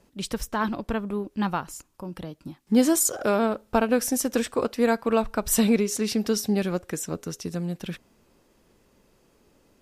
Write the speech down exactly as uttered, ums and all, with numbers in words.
když to vztáhnu opravdu na vás konkrétně. Mně zase uh, paradoxně se trošku otvírá kudla v kapse, když slyším to směřovat ke svatosti. To mě trošku...